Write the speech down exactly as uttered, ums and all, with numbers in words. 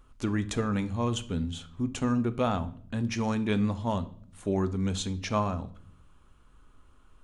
the returning husbands who turned about and joined in the hunt for the missing child.